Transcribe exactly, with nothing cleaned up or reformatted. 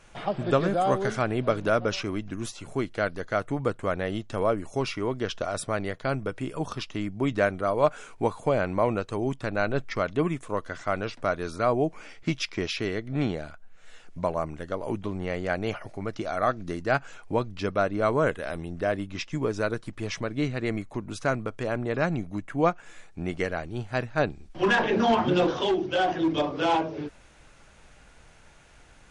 دەڵێن فڕۆکەخانەی بەغدا بە شێوەی دروستی خۆی کار دەکات و بە توانایی تەواوی خۆشیەوە گەشتە ئاسمانیەکان بەپێی ئەو خشتەی بۆی دانراوە وەک خۆیان ماونەتەوە و تەنانەت چواردەوری فڕۆکەخانەش پارێزراوە و هیچ کێشەیەک نییە. بەڵام لەگەڵ ئەو دڵنیایانەی حکوومەتی عێراق دەیدا وەک جەباریاوەر ئەمینداری گشتی وەزارەتی پێشمەرگەی هەرێمی کوردستان بە پەیامنێرانی گوتووە نیگەرانی هەر هەن.